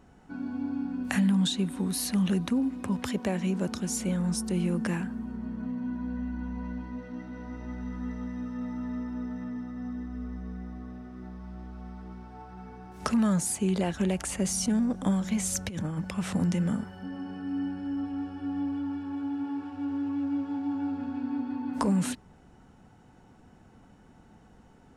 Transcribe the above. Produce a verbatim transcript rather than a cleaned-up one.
Allongez-vous sur le dos pour préparer votre séance de yoga. Commencez la relaxation en respirant profondément. Gonflez